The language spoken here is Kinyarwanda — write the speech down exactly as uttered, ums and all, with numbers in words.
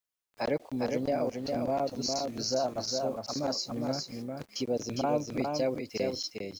Ariko umujinya utuma dusubiza amaso inyuma tukibaza impamvu icyawuteye.